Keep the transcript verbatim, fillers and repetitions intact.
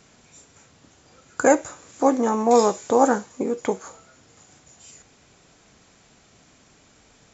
кэп поднял молот тора ютуб